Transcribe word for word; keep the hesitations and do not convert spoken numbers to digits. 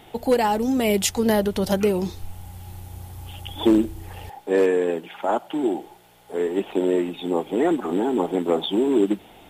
procurar um médico, né, doutor Tadeu? Sim, é, de fato, é, esse mês de novembro, né, Novembro Azul, ele